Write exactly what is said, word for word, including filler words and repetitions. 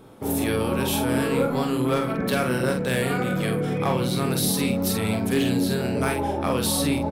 That's for anyone who ever doubted that they're into you. I was on the C team, visions in the night, I was C